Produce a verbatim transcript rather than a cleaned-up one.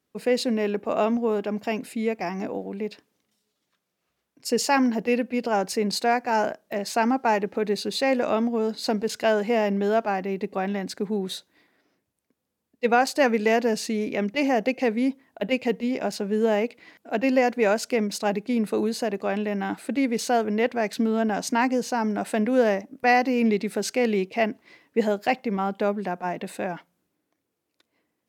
professionelle på området omkring fire gange årligt. Tilsammen har dette bidraget til en større grad af samarbejde på det sociale område, som beskrevet her af en medarbejder i Det Grønlandske Hus. Det var også der, vi lærte at sige, jamen det her, det kan vi, og det kan de, og så videre, ikke? Og det lærte vi også gennem strategien for udsatte grønlændere, fordi vi sad ved netværksmøderne og snakkede sammen og fandt ud af, hvad er det egentlig, de forskellige kan. Vi havde rigtig meget dobbeltarbejde før.